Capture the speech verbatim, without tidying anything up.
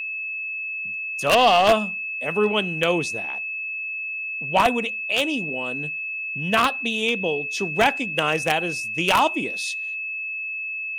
Duh. Everyone knows that. Why would anyone not be able to recognize that as the obvious?